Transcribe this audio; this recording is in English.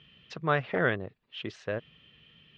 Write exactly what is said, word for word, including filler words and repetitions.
To my hair in it, she said.